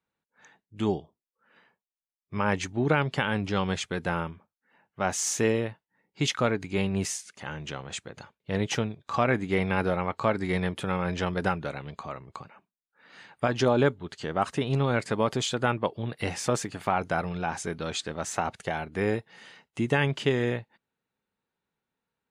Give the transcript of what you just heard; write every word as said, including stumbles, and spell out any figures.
دو، مجبورم که انجامش بدم و سه، هیچ کار دیگه نیست که انجامش بدم. یعنی چون کار دیگه ندارم و کار دیگه نمیتونم انجام بدم دارم این کارو میکنم. و جالب بود که وقتی اینو ارتباطش دادن با اون احساسی که فرد در اون لحظه داشته و ثبت کرده، دیدن که